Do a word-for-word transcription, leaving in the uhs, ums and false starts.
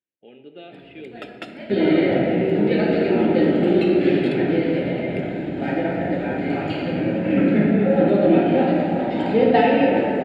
Onda da şey oluyor.